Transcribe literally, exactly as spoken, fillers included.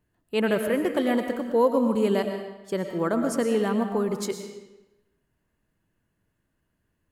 என்னோட ஃப்ரெண்டு கல்யாணத்துக்கு போக முடியல. எனக்கு உடம்பு சரியில்லாம போயிடுச்சு.